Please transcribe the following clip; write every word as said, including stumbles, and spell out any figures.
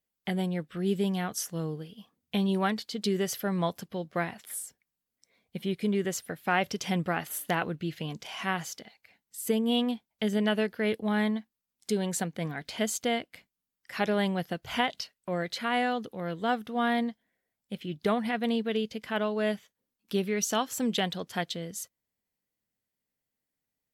and then you're breathing out slowly. And you want to do this for multiple breaths. If you can do this for five to ten breaths, that would be fantastic. Singing is another great one. Doing something artistic. Cuddling with a pet or a child or a loved one. If you don't have anybody to cuddle with, give yourself some gentle touches.